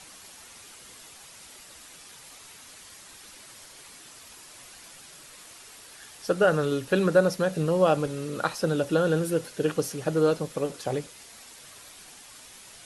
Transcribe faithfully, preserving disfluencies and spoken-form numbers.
تصدق انا الفيلم ده انا سمعت ان هو من احسن الافلام اللي نزلت في التاريخ، بس لحد دلوقتي ما اتفرجتش عليه.